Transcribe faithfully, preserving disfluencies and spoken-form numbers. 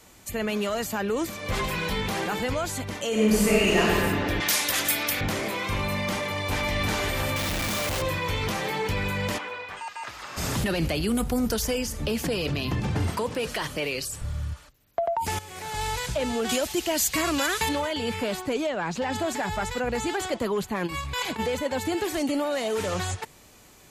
Extremeño de salud. Lo hacemos enseguida. noventa y uno punto seis F M. COPE Cáceres. En Multiópticas Karma no eliges, te llevas las dos gafas progresivas que te gustan. Desde doscientos veintinueve euros.